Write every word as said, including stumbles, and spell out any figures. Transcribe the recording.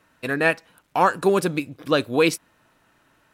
internet aren't going to be like waste